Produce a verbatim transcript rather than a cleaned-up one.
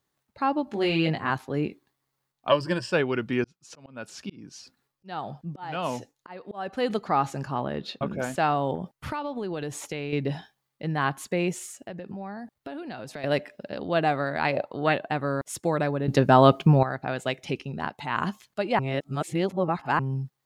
Probably an athlete. I was going to say, would it be a, someone that skis? No, but no. I well, I played lacrosse in college. Okay. So probably would have stayed in that space a bit more, but who knows, right? Like whatever I, whatever sport I would have developed more if I was like taking that path. But yeah, it must feel